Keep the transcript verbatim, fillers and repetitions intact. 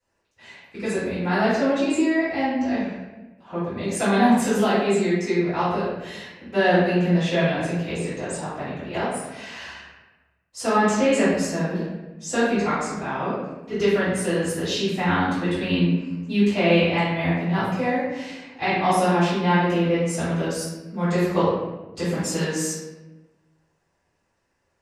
because it made my life so much easier, and I hope it makes someone else's life easier too. I'll put the link in the show notes in case it does help anybody else. So on today's episode, Sophie talks about the differences that she found between U K and American healthcare, and also how she navigated some of those more difficult differences